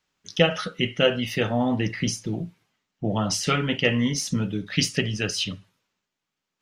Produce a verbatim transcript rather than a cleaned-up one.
Quatre états différents des cristaux pour un seul mécanisme de cristallisation.